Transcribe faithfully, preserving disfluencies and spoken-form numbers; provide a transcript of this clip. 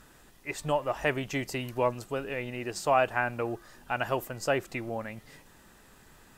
It's not the heavy duty ones where you need a side handle and a health and safety warning.